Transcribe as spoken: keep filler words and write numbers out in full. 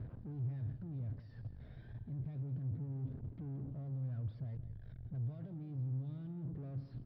we have two x. In fact, we can prove two all the way outside. The bottom is one plus